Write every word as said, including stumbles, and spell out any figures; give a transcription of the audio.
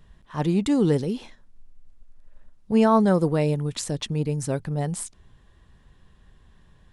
How do you do, Lily? We all know the way in which such meetings are commenced.